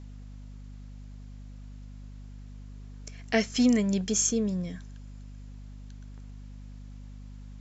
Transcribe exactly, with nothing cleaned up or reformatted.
афина не беси меня